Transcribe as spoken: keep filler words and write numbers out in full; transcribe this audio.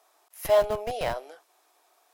fenomen